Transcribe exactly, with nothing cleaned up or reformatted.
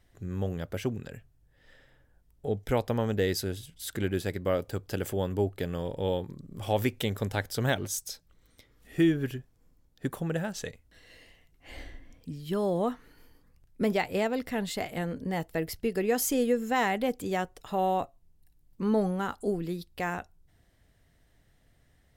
många personer. Och pratar man med dig så skulle du säkert bara ta upp telefonboken och, och ha vilken kontakt som helst. Hur, hur kommer det här sig? Ja, men jag är väl kanske en nätverksbyggare. Jag ser ju värdet i att ha många olika